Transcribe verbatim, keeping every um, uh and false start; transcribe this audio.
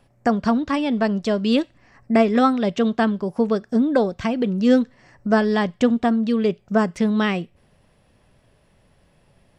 Tổng thống Thái Anh Văn cho biết, Đài Loan là trung tâm của khu vực Ấn Độ-Thái Bình Dương và là trung tâm du lịch và thương mại.